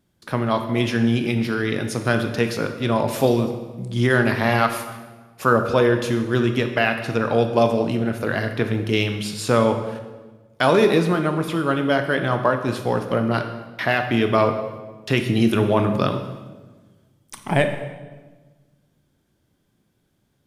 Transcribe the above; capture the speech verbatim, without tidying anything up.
coming off major knee injury, and sometimes it takes a you know a full year and a half for a player to really get back to their old level, even if they're active in games. So Elliott is my number three running back right now. Barkley's fourth, but I'm not happy about taking either one of them. I